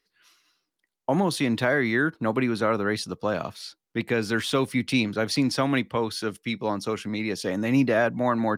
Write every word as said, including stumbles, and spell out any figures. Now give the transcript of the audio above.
almost the entire year, nobody was out of the race of the playoffs because there's so few teams. I've seen so many posts of people on social media saying they need to add more and more